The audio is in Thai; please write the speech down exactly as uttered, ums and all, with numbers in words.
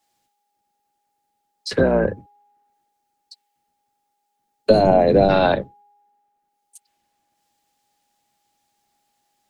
ใช่ได้ได้